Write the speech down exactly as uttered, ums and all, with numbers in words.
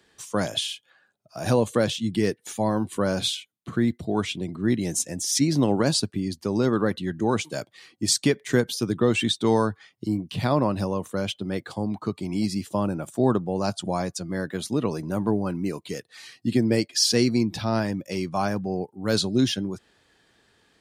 Fresh. Uh, HelloFresh, you get farm fresh, pre-portioned ingredients and seasonal recipes delivered right to your doorstep. You skip trips to the grocery store. You can count on HelloFresh to make home cooking easy, fun, and affordable. That's why it's America's literally number one meal kit. You can make saving time a viable resolution with